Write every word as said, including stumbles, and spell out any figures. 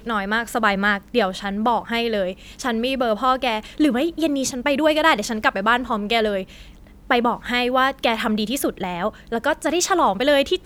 น้อยมากสบายมากเดี๋ยวฉันบอกให้เลยฉันมีเบอร์พ่อแกหรือว่าเย็นนี้ฉันไปด้วยก็ได้เดี๋ยวฉันกลับไปบ้านพร้อมแกเลยไปบอกให้ว่าแกทำดีที่สุดแล้วแล้วก็จะได้ฉลองไปเลยที่